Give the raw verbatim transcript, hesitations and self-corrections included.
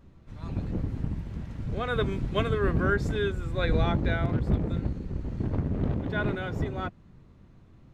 One of the one of the reverses is like locked down or something, which I don't know. I've seen lots.